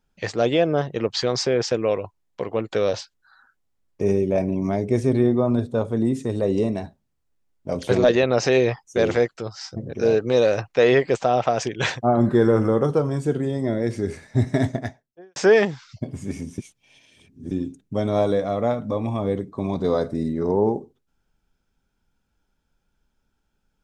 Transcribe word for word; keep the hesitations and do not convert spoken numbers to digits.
Es la hiena y la opción C es el oro. ¿Por cuál te vas? El animal que se ríe cuando está feliz es la hiena. La Es opción la D. hiena, sí, Sí, perfecto. Eh, claro. mira, te dije que estaba fácil. Aunque los loros también se ríen a veces. Sí, Sí, sí, sí. Sí. Bueno, dale, ahora vamos a ver cómo te va a ti. Yo